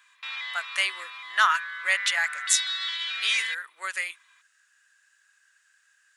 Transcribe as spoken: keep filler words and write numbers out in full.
But they were not Red Jackets. Neither were they